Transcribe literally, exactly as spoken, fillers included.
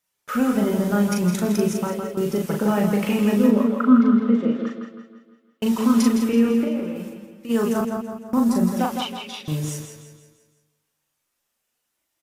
Proven in the nineteen twenties by Louis de Broglie, became the law of quantum physics. In quantum field theory, fields of quantum fluctuations